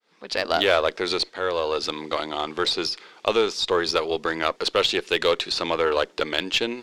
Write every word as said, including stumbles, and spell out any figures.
which I love. Yeah, like there's this parallelism going on versus other stories that we'll bring up, especially if they go to some other like dimension